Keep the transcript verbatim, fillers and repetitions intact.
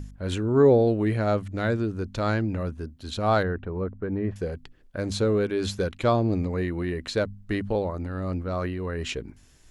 As a rule, we have neither the time nor the desire to look beneath it, and so it is that commonly we accept people on their own valuation.